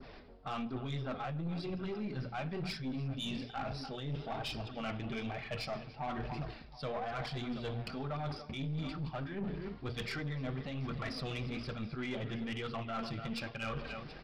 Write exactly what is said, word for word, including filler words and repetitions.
Um, the ways that I've been using it lately is I've been treating these as slave flashes when I've been doing my headshot photography. So I actually use a Godox A D two hundred with the trigger and everything with my Sony A seven three. I did videos on that, so you can check it out.